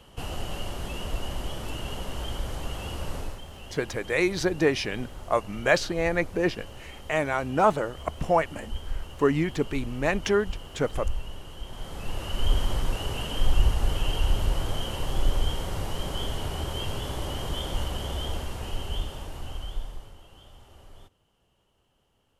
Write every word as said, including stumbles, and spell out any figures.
To today's edition of Messianic Vision, and another appointment for you to be mentored to fulfill.